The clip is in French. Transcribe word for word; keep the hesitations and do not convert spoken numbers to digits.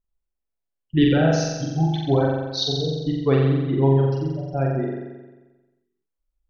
Les basses et hautes toiles sont non déployées et orientées vers l'arrière.